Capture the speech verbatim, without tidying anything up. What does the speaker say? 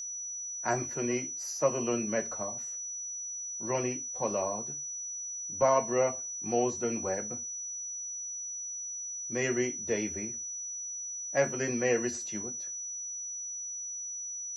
Anthony Sutherland Metcalf, Ronnie Pollard, Barbara Mosden Webb, Mary Davey, Evelyn Mary Stewart,